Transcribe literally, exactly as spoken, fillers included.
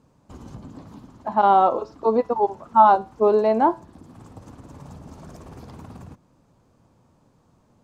हाँ उसको भी तो, हाँ धुल लेना।